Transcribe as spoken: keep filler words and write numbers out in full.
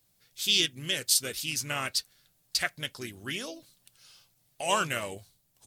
he admits that he's not technically real. Arno,